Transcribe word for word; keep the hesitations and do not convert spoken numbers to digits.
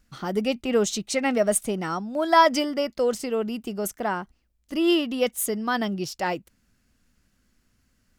ಹದಗೆಟ್ಟಿರೋ ಶಿಕ್ಷಣ ವ್ಯವಸ್ಥೆನ ಮುಲಾಜಿಲ್ದೇ ತೋರ್ಸಿರೋ ರೀತಿಗೋಸ್ಕರ "three idiots" cinema ನಂಗಿಷ್ಟ ಆಯ್ತು.